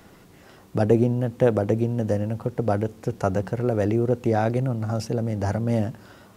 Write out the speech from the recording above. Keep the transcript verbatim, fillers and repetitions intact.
බඩගින්නට බඩගින්න දැනෙනකොට බඩට තද කරලා වැලියුර තියාගෙන උන්වහන්සේලා මේ ධර්මය